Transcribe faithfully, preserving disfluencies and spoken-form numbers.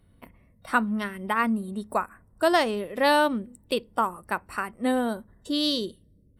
ทำงานด้านนี้ดีกว่าก็เลยเริ่มติดต่อกับพาร์ทเนอร์ที่